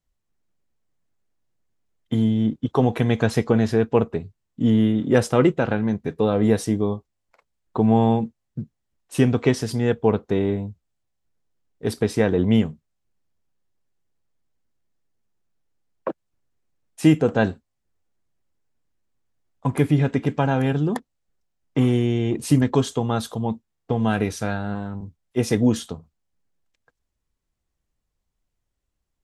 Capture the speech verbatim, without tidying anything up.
y, y como que me casé con ese deporte. Y, y hasta ahorita realmente todavía sigo como siento que ese es mi deporte especial, el mío. Sí, total. Aunque fíjate que para verlo, eh, sí me costó más como tomar esa, ese gusto.